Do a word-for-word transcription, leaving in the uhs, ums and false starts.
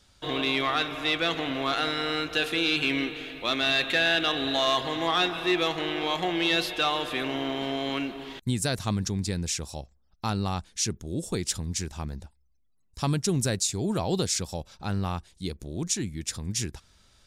ليعذبهم وأنت فيهم وما كان الله معذبهم وهم يستغفرون。你在他们中间的时候，安拉是不会惩治他们的。他们正在求饶的时候，安拉也不至于惩治他。